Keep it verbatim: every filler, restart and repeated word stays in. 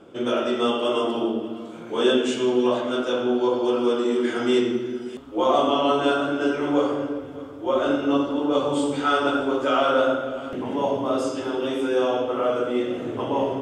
من بعد ما قنطوا وينشر رحمته وهو الولي الحميد، وأمرنا أن ندعوه وأن نطلبه سبحانه وتعالى. اللهم أسقنا الغيث يا رب العالمين. اللهم